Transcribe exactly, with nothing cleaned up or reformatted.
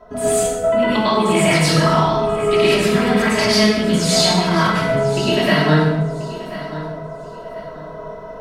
We will always answer the call, because real protection means showing up, even if that one